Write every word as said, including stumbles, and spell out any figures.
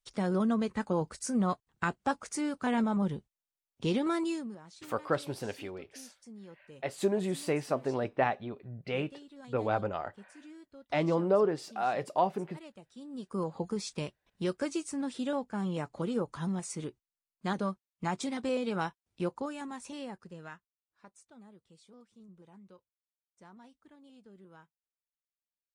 北魚の目タコを靴の圧迫痛から守る。ゲルマニウム For Christmas in a few weeks. As soon as you say something like that, you date the webinar. And you'll notice uh, it's often... 筋肉をほぐして、翌日の疲労感やこりを緩和する。など、ナチュラベーレは、横山製薬では、初となる化粧品ブランド。ザ・マイクロニードルは、